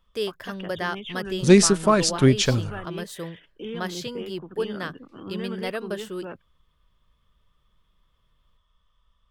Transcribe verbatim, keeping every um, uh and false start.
ꯈꯪꯕꯗ ꯃꯇꯦꯡ ꯄꯥꯡꯕ ꯋꯥꯍꯩꯁꯤꯡ ꯑꯃꯁꯨꯡ ꯃꯁꯤꯡꯒꯤ ꯄꯨꯟꯅ ꯏꯃꯤꯟꯅꯔꯝꯕꯁꯨ